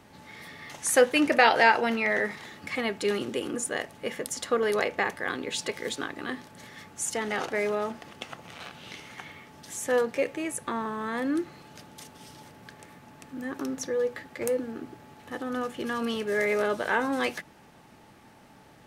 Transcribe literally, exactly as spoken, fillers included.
So think about that when you're kind of doing things, that if it's a totally white background, your sticker's not gonna stand out very well. So get these on. And that one's really crooked, and I don't know if you know me very well, but I don't like